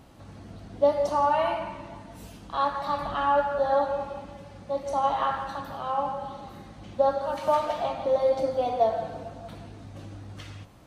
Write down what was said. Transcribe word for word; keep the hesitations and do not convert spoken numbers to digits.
The toys are come out. The the toys are come out. The confirm and play together.